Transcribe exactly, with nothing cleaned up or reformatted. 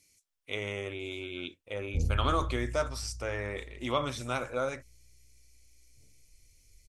El, el fenómeno que ahorita pues, este, iba a mencionar era de